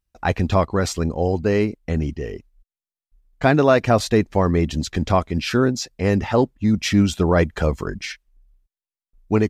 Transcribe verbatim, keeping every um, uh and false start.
I can talk wrestling all day, any day. Kind of like how State Farm agents can talk insurance and help you choose the right coverage. When it